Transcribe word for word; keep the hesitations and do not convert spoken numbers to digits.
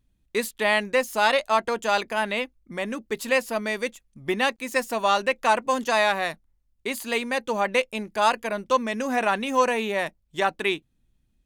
ਇਸ ਸਟੈਂਡ ਦੇ ਸਾਰੇ ਆਟੋ ਚਾਲਕਾਂ ਨੇ ਮੈਨੂੰ ਪਿਛਲੇ ਸਮੇਂ ਵਿੱਚ ਬਿਨਾਂ ਕਿਸੇ ਸਵਾਲ ਦੇ ਘਰ ਪਹੁੰਚਾਇਆ ਹੈ, ਇਸ ਲਈ ਮੈਂ ਤੁਹਾਡੇ ਇਨਕਾਰ ਕਰਨ ਤੋਂ ਮੈਨੂੰ ਹੈਰਾਨੀ ਹੋ ਰਹੀ ਹੈ। ਯਾਤਰੀ